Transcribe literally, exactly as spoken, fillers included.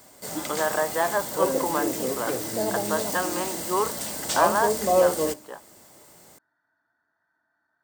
Les rajanes són comestibles, especialment llurs ales i el fetge.